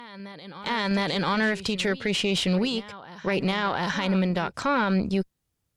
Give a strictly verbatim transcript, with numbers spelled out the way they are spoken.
And that in honor, and that in honor of Teacher Appreciation Week, right now at Heinemann dot com, you